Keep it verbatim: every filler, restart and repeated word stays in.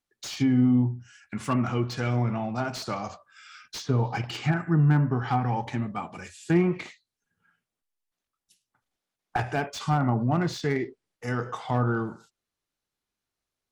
to and from the hotel and all that stuff. So I can't remember how it all came about, but I think at that time, I want to say Eric Carter